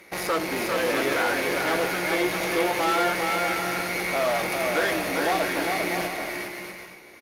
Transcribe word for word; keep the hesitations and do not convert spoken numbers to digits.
Sunday, Hamilton Beach, Philomar, uh, very, a lot of